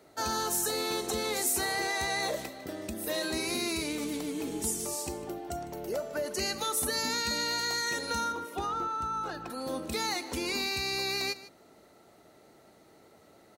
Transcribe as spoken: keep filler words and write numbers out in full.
Assim de ser feliz, eu perdi você, não foi porque quis.